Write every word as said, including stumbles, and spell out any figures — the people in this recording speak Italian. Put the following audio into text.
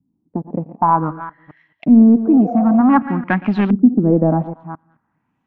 apprezzato. E quindi secondo me appunto anche soprattutto per i Dora